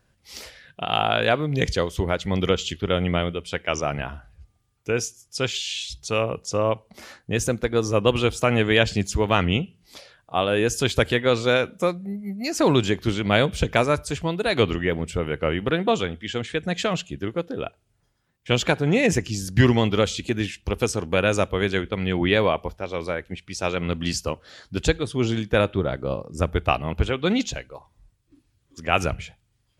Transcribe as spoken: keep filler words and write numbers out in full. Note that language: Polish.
A ja bym nie chciał słuchać mądrości, które oni mają do przekazania. To jest coś, co, co nie jestem tego za dobrze w stanie wyjaśnić słowami, ale jest coś takiego, że to nie są ludzie, którzy mają przekazać coś mądrego drugiemu człowiekowi. Broń Boże, oni piszą świetne książki, tylko tyle. Książka to nie jest jakiś zbiór mądrości. Kiedyś profesor Bereza powiedział i to mnie ujęło, a powtarzał za jakimś pisarzem noblistą. Do czego służy literatura? Go zapytano. On powiedział, do niczego. Zgadzam się.